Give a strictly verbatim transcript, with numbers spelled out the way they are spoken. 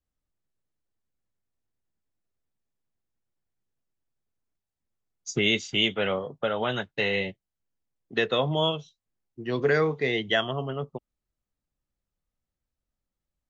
Sí, sí, pero, pero bueno, este, de todos modos, yo creo que ya más o menos